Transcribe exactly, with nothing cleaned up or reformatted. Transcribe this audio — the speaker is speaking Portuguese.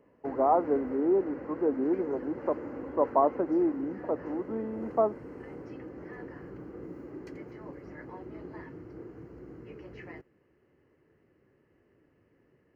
O gás é deles, tudo é deles, ali só, só passa ali, limpa tudo e faz.